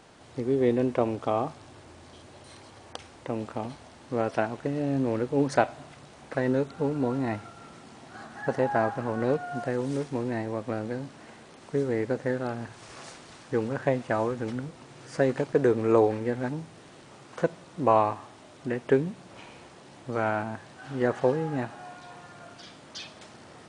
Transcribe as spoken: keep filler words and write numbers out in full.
thì quý vị nên trồng cỏ, trồng cỏ và tạo cái nguồn nước uống sạch, thay nước uống mỗi ngày. Có thể tạo cái hồ nước, thay uống nước mỗi ngày, hoặc là cái, quý vị có thể là dùng cái khay chậu để đựng nước, xây các cái đường luồn cho rắn thích bò để trứng và giao phối với nhau.